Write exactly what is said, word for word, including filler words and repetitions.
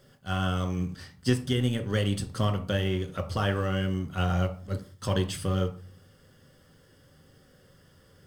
Um, just getting it ready to kind of be a playroom, uh, a cottage for